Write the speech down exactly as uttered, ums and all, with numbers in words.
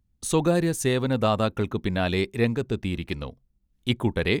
സ്വകാര്യ സേവന ദാതാക്കൾക്കു പിന്നാലെ രംഗത്തെത്തിയിരിക്കുന്നു ഇക്കൂട്ടരെ